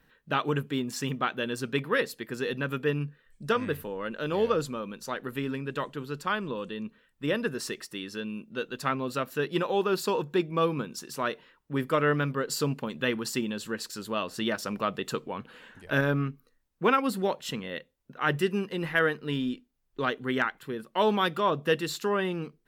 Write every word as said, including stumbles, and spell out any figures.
that would have been seen back then as a big risk because it had never been done mm. before. And, and all yeah. those moments, like revealing the Doctor was a Time Lord in the end of the sixties and that the Time Lords have to, you know, all those sort of big moments. It's like, we've got to remember at some point they were seen as risks as well. So yes, I'm glad they took one. Yeah. Um, when I was watching it, I didn't inherently like react with, oh my God, they're destroying